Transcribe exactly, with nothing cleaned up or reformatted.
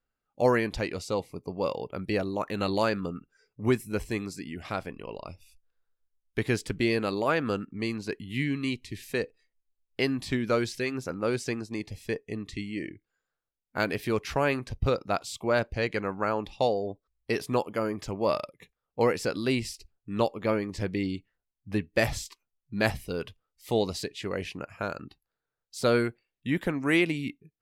orientate yourself with the world and be al- in alignment with the things that you have in your life. Because to be in alignment means that you need to fit into those things, and those things need to fit into you. And if you're trying to put that square peg in a round hole, it's not going to work, or it's at least not going to be the best method for the situation at hand. So you can really